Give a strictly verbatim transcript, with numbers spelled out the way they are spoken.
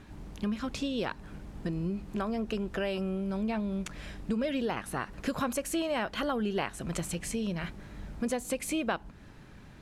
ยังไม่เข้าที่อ่ะเหมือนน้องยังเกรงๆน้องยังดูไม่รีแลกซ์อะคือความเซ็กซี่เนี่ยถ้าเรารีแลกซ์มันจะเซ็กซี่นะมันจะเซ็กซี่แบบ